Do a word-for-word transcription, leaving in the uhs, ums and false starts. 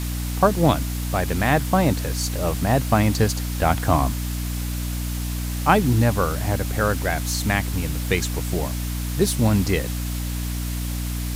Part one by the Mad Fientist of mad fientist dot com. I've never had a paragraph smack me in the face before. This one did.